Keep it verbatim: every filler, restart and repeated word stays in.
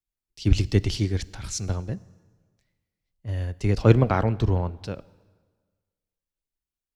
төвлөгдөө дэлхийгээр тархсан байгаа юм байна. Тэгээд two thousand fourteen онд